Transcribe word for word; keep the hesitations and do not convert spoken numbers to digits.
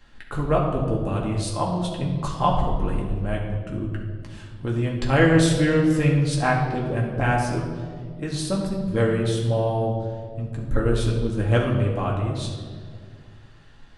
corruptible bodies almost incomparably in magnitude, where the entire sphere of things, active and passive, is something very small in comparison with the heavenly bodies.